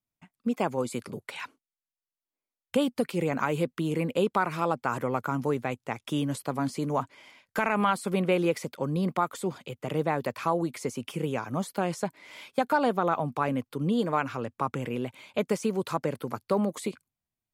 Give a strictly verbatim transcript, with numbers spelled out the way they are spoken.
Mitä voisit lukea? Keittokirjan aihepiirin ei parhaalla tahdollakaan voi väittää kiinnostavan sinua. Karamazovin veljekset on niin paksu, että reväytät hauiksesi kirjaa nostaessa, ja Kalevala on painettu niin vanhalle paperille, että sivut hapertuvat tomuksi,